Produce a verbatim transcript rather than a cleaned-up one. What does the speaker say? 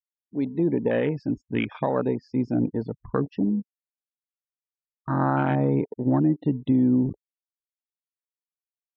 we do today, since the holiday season is approaching, I wanted to do